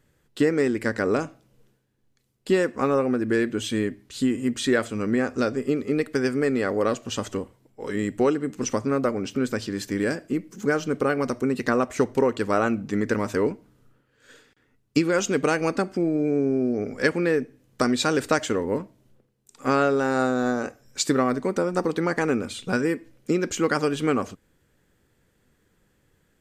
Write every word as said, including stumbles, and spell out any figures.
και με υλικά καλά και ανάλογα με την περίπτωση υψηλή αυτονομία. Δηλαδή είναι, είναι εκπαιδευμένη η αγορά ως προς αυτό. Οι υπόλοιποι που προσπαθούν να ανταγωνιστούν στα χειριστήρια ή βγάζουν πράγματα που είναι και καλά πιο προ και βαράνε την τιμή τέρμα Θεού, ή βγάζουν πράγματα που έχουν τα μισά λεφτά, ξέρω εγώ, αλλά στην πραγματικότητα δεν τα προτιμά κανένας. Δηλαδή είναι ψιλοκαθορισμένο αυτό.